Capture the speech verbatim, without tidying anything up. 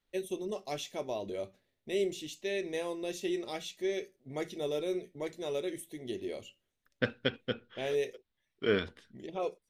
En sonunu aşka bağlıyor. Neymiş işte Neon'la şeyin aşkı makinaların makinalara üstün geliyor. Yani Evet. ya